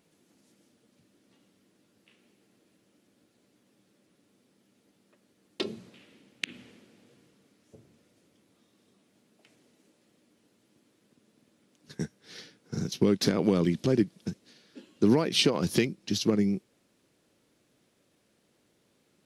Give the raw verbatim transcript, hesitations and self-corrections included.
That's worked out well. He played a, the right shot, I think, just running